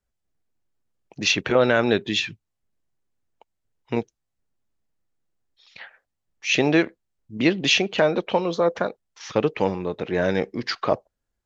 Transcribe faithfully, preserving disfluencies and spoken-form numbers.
Diş ipi önemli. Diş... Hı. Şimdi bir dişin kendi tonu zaten sarı tonundadır. Yani üç kat.